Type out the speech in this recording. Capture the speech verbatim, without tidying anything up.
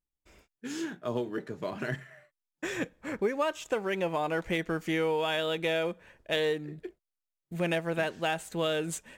Oh, Ring of Honor. We watched the Ring of Honor pay-per-view a while ago, and whenever that last was,